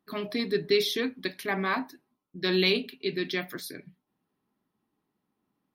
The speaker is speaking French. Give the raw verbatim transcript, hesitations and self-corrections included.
comtés de Deschutes, de Klamath, de Lake et de Jefferson.